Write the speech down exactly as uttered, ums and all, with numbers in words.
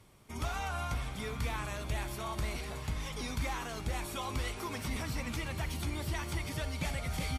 You gotta bet on me. You gotta bet on me. 꿈인지 현실인지는 딱히 중요치 않지. 그저 네가 내 곁에